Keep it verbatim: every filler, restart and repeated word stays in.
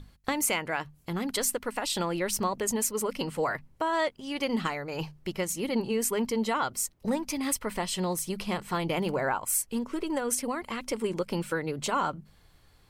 I'm Sandra, and I'm just the professional your small business was looking for. But you didn't hire me because you didn't use LinkedIn Jobs. LinkedIn has professionals you can't find anywhere else, including those who aren't actively looking for a new job,